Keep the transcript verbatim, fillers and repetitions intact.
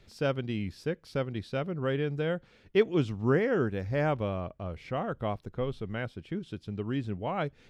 seventy-six, seventy-seven, right in there. It was rare to have a, a shark off the coast of Massachusetts, and the reason why